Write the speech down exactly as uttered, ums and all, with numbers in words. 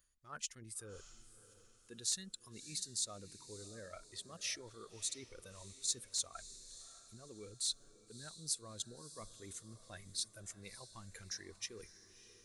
March twenty-third. The descent on the eastern side of the Cordillera is much shorter or steeper than on the Pacific side. In other words, the mountains rise more abruptly from the plains than from the alpine country of Chile.